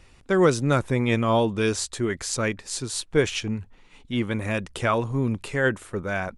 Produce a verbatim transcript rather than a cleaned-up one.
There was nothing in all this to excite suspicion, even had Calhoun cared for that.